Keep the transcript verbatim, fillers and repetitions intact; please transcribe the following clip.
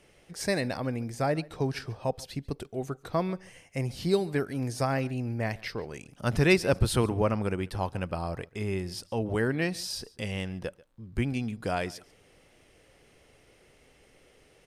And I'm an anxiety coach who helps people to overcome and heal their anxiety naturally. On today's episode, what I'm going to be talking about is awareness and bringing you guys